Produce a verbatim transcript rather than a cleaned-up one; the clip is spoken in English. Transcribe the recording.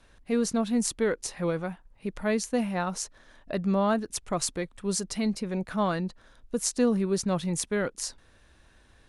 He was not in spirits, however. He praised their house, admired its prospect, was attentive and kind, but still he was not in spirits.